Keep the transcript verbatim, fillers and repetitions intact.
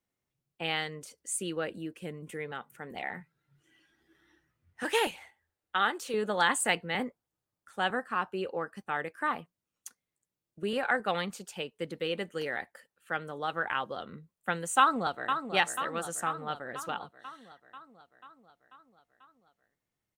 and see what you can dream up from there. Okay, on to the last segment, clever copy or cathartic cry. We are going to take the debated lyric from the Lover album, from the song Lover. Song Lover. Yes, there was a song Lover as well.